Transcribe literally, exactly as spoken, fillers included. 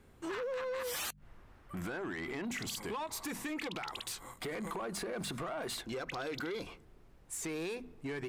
Very interesting. Lots to think about. Can't quite say I'm surprised. Yep, I agree. See? You're the